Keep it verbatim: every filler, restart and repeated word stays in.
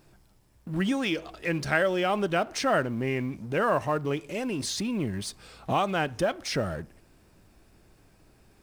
really entirely on the depth chart. I mean, there are hardly any seniors on that depth chart.